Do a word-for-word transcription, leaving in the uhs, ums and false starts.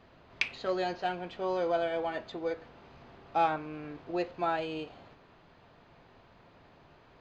solely on sound control, or whether I want it to work um, with my